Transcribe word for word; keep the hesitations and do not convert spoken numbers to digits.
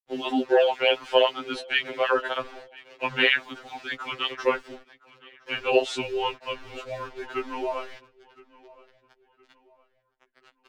A little brawl ran found in this big America, a man with whom they could not trifle, and also one on whose word they could rely.